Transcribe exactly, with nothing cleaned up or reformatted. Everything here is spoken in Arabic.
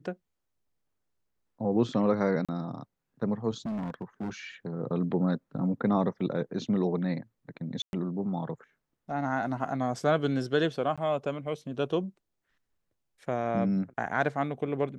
انت. هو بص انا اقول لك حاجه. انا تامر حسني ما اعرفوش آه، البومات. انا ممكن اعرف الأ- اسم الاغنيه، لكن اسم الالبوم ما اعرفش. انا انا انا اصلا بالنسبه لي بصراحه تامر حسني ده توب. امم فعارف عنه كل برضه